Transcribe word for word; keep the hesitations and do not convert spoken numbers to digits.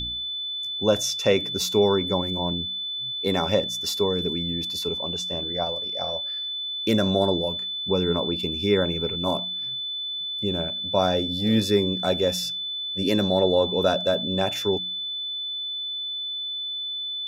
let's take the story going on in our heads, the story that we use to sort of understand reality, our inner monologue, whether or not we can hear any of it or not. You know, by using, I guess, the inner monologue or that that natural